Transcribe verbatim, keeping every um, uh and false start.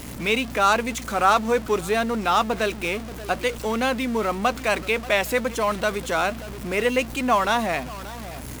ਮੇਰੀ ਕਾਰ ਵਿੱਚ ਖਰਾਬ ਹੋਏ ਪੁਰਜ਼ਿਆਂ ਨੂੰ ਨਾ ਬਦਲ ਕੇ ਅਤੇ ਉਹਨਾਂ ਦੀ ਮੁਰੰਮਤ ਕਰਕੇ ਪੈਸੇ ਬਚਾਉਣ ਦਾ ਵਿਚਾਰ ਮੇਰੇ ਲਈ ਘਿਣਾਉਣਾ ਹੈ।